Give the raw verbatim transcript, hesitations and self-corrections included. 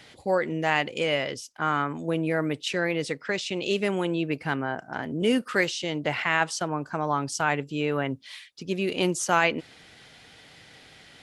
important that is um, when you're maturing as a Christian, even when you become a, a new Christian, to have someone come alongside of you and to give you insight